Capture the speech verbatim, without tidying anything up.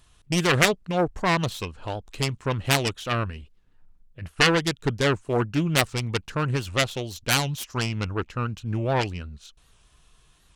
Neither help nor promise of help came from Halleck's army, and Farragut could therefore do nothing but turn his vessels downstream and return to New Orleans.